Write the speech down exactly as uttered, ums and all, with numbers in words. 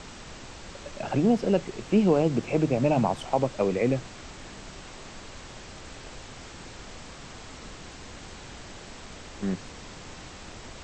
خليني اسالك، في هوايات بتحب تعملها مع صحابك او العيله؟ مم.